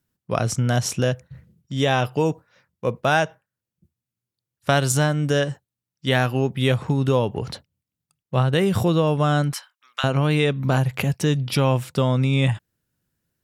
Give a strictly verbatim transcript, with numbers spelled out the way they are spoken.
و از نسل یعقوب و بعد فرزند یعقوب یهودا بود. وعده خداوند برای برکت جاودانی